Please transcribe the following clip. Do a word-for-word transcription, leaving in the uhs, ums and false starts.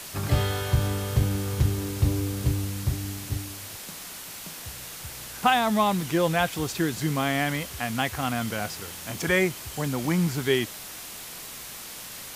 Hi, I'm Ron McGill, naturalist here at Zoo Miami and Nikon ambassador. And today, we're in the wings of a